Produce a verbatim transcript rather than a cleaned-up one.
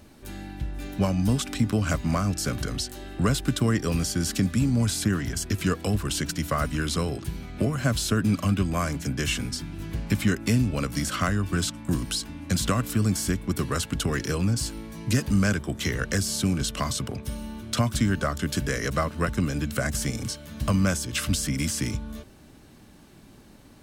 While most people have mild symptoms, respiratory illnesses can be more serious if you're over sixty-five years old or have certain underlying conditions. If you're in one of these higher risk groups and start feeling sick with a respiratory illness, get medical care as soon as possible. Talk to your doctor today about recommended vaccines. A message from C D C.